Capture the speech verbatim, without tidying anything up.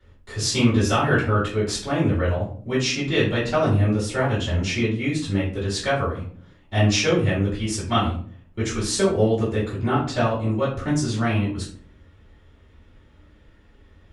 Cassim desired her to explain the riddle, which she did by telling him the stratagem she had used to make the discovery, and showed him the piece of money, which was so old that they could not tell in what prince's reign it was